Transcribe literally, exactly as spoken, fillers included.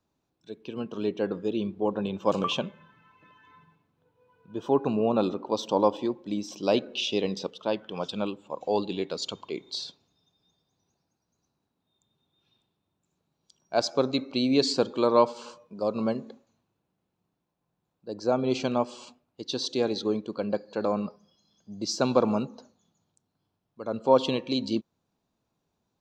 Recruitment related very important information. Before to move on, I'll request all of you, please like, share and subscribe to my channel for all the latest updates. As per the previous circular of government, the examination of H S T R is going to be conducted on December month, but unfortunately G